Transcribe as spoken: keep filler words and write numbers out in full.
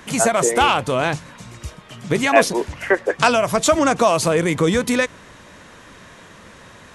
Chi ah, sarà sì. stato, eh? Vediamo eh, se... Allora, facciamo una cosa, Enrico, io ti leggo